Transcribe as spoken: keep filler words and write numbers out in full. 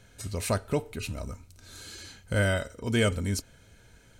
utav schackklockor som jag hade. Eh, och det är egentligen